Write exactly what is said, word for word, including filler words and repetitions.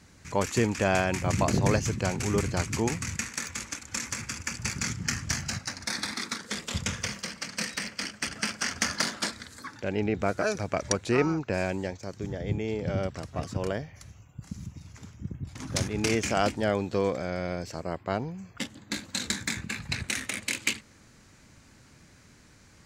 Kojem dan Bapak Soleh sedang ulur jagung. Dan ini Bapak, Bapak Kojem dan yang satunya ini uh, Bapak Soleh. Dan ini saatnya untuk uh, sarapan.